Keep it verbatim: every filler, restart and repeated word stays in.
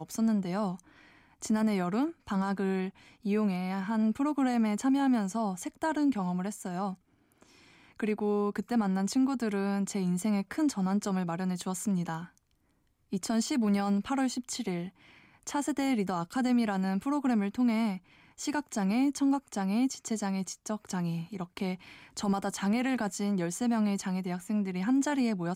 없었는데요. 지난해 여름 방학을 이용해 한 프로그램에 참여하면서 색다른 경험을 했어요. 그리고 그때 만난 친구들은 제 인생에 큰 전환점을 마련해 주었습니다. 이천십오년 팔월 십칠일 차세대 리더 아카데미라는 프로그램을 통해 시각장애, 청각장애, 지체장애, 지적장애 이렇게 저마다 장애를 가진 열세 명의 장애 대학생들이 한자리에 모였습니다.